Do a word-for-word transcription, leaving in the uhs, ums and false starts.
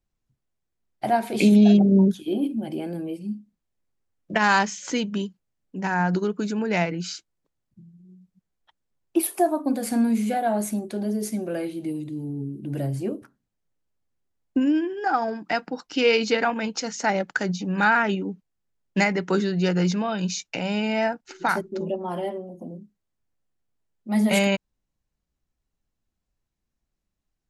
Era festival E de quê, Mariana mesmo? da C I B, da, do grupo de mulheres. Isso estava acontecendo no geral, assim, em todas as Assembleias de Deus do, do Brasil? Não, é porque geralmente essa época de maio, né, depois do Dia das Mães, é fato. Setembro amarelo, né, também. Mas acho que É,